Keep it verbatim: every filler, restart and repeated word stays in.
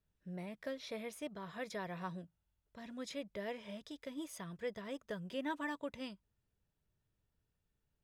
मैं कल शहर से बाहर जा रहा हूँ पर मुझे डर है कि कहीं सांप्रदायिक दंगे न भड़क उठें।